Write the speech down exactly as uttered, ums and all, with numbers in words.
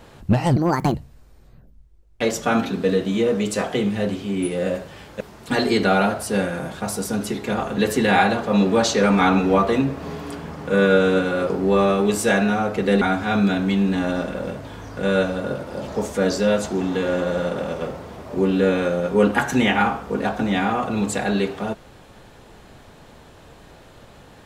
مع المواطن. حيث قامت البلدية بتعقيم هذه الإدارات خاصة تلك التي لها علاقة مباشرة مع المواطن، ووزعنا كذلك هامة من القفازات والأقنعة والأقنعة المتعلقة